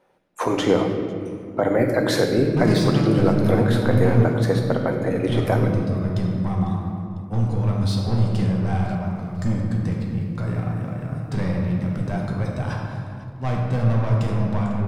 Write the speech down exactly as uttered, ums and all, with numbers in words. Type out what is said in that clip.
Funció: permet accedir a dispositius electrònics que tenen l'accés per pantalla digital. Onko olemassa oikein väärä vaikka kyykkytekniikka ja, ja, ja treeni ja pitääkö vetää laitteella vai kellonpainolla